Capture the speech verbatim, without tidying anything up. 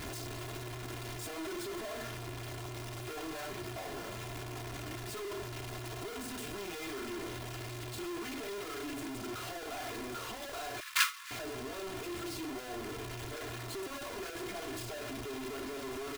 Sound good so far? Fairly happy? All right. So, what is this renailer doing? So the renailer is, is the callback, and the callback has one interesting role in it. Right? So for example, I think I've expected things like you have a word